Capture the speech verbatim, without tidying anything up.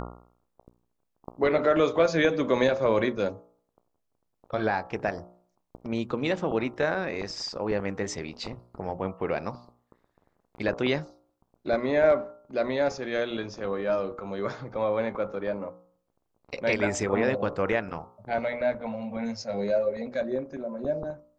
Bueno, Carlos, ¿cuál sería tu comida favorita? Hola, ¿qué tal? Mi comida favorita es obviamente el ceviche, como buen peruano. ¿Y la tuya? La mía, la mía sería el encebollado, como igual, como buen ecuatoriano. E- No hay El nada encebollado como, ecuatoriano. ah, no hay nada como un buen encebollado bien caliente en la mañana.